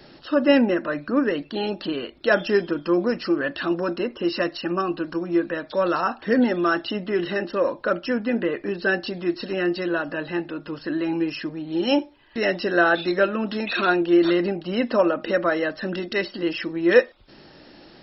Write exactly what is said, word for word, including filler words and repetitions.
초대매바 교회 겐케 짭주도 도구 주에 정보대 대샤 지망도 도유배 거라 되면마 지들 현소 갑주된배 의자 지들 트리안젤라달 현도 도스 랭미슈위 트리안젤라 디가 롱딘 칸게 레림디 톨라 페바야 참지 테스트 레슈위